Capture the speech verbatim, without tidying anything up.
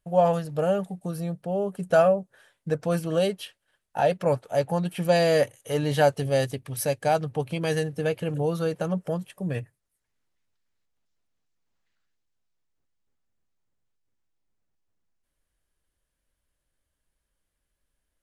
o arroz branco, cozinha um pouco e tal, depois do leite. Aí pronto. Aí quando tiver, ele já tiver tipo secado um pouquinho, mas ainda tiver cremoso, aí tá no ponto de comer.